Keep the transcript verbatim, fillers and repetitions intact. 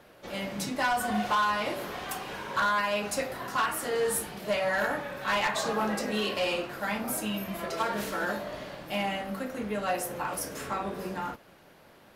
In two thousand five, I took classes there. I actually wanted to be a crime scene photographer and quickly realized that that was probably not